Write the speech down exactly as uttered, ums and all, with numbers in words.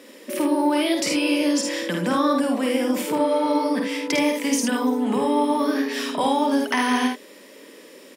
For when tears no longer will fall, death is no more. All of our